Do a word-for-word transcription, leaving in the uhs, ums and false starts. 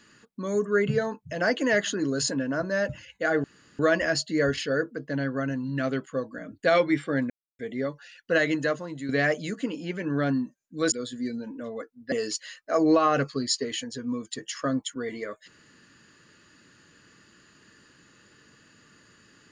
mode radio, and I can actually listen in on that. I run S D R Sharp, but then I run another program. That will be for another video, but I can definitely do that. You can even run, listen, those of you that know what that is, a lot of police stations have moved to trunked radio.